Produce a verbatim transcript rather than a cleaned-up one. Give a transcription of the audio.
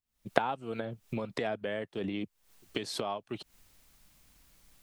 rentável, né, manter aberto ali o pessoal, porque